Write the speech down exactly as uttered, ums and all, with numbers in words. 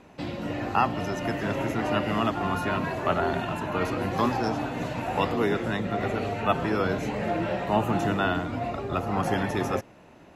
Ah, pues es que tienes que seleccionar primero la promoción para hacer todo eso. Entonces, otro video también que tengo que hacer rápido es cómo funcionan las promociones y esas.